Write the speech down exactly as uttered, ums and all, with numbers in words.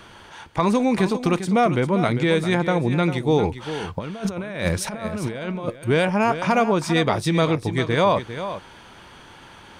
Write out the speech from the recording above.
방송은 계속 들었지만 매번 남겨야지 하다가 못 남기고 얼마 전에 사랑하는 외할머, 외할할아버지의 마지막을 보게 되어